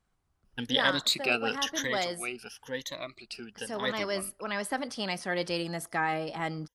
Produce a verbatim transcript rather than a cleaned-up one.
and be yeah, added together so to create was, a wave of greater amplitude than so when either I was one. When I was seventeen, I started dating this guy, and